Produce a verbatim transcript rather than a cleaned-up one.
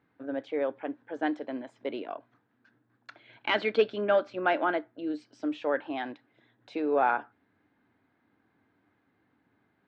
of the material pre presented in this video. As you're taking notes, you might want to use some shorthand to uh,